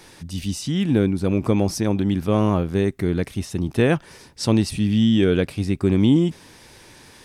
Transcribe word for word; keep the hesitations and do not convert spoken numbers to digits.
difficile. Nous avons commencé en deux mille vingt avec la crise sanitaire. S'en est suivie la crise économique.